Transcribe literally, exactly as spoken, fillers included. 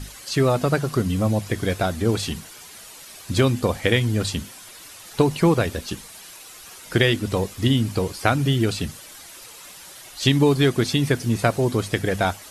父は温かく見守ってくれた両親、ジョンとヘレン・ヨシンと兄弟たち、クレイグとディーンとサンディ・ヨシン、辛抱強く親切にサポートしてくれた